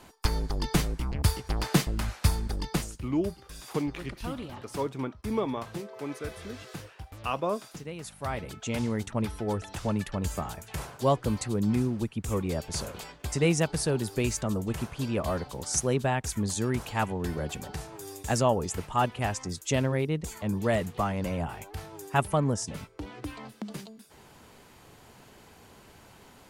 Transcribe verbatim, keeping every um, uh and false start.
Lob von Kritik. Das sollte man immer machen, grundsätzlich. Aber today is Friday, January twenty-fourth, twenty twenty-five. Welcome to a new Wikipedia episode. Today's episode is based on the Wikipedia article Slayback's Missouri Cavalry Regiment. As always, the podcast is generated and read by an A I. Have fun listening.